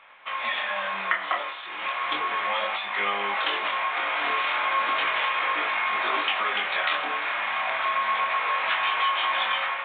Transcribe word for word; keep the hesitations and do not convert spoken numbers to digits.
And let's see, do we want it to go a little further down?